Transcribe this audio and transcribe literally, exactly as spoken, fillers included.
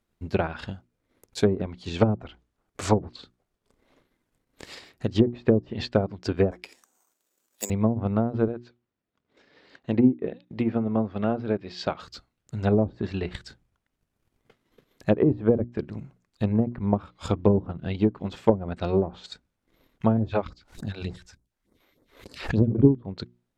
dragen twee emmertjes water, bijvoorbeeld. Het juk stelt je in staat om te werken. En die man van Nazareth, en die, die van de man van Nazareth is zacht en de last is licht. Er is werk te doen. Een nek mag gebogen, een juk ontvangen met een last, maar zacht en licht. We zijn bedoeld om te